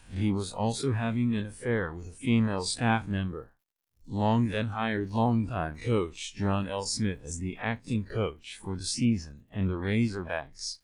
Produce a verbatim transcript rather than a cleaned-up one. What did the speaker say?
He was also having an affair with a female staff member. Long then hired longtime coach John L. Smith as the acting coach for the season, and the Razorbacks